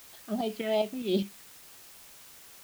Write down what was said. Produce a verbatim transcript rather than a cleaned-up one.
Ông hay share cái gì?